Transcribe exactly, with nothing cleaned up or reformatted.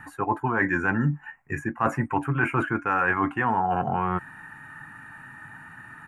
se retrouver avec des amis, et c'est pratique pour toutes les choses que tu as évoquées. En, en,